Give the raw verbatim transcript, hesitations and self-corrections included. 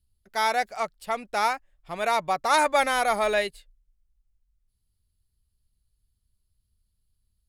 कारक अक्षमता हमरा बताह बना रहल अछि।